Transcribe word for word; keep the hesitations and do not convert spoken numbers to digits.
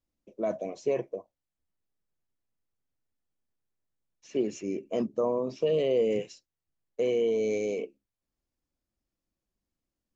plátano, ¿cierto? Sí, sí. Entonces, eh,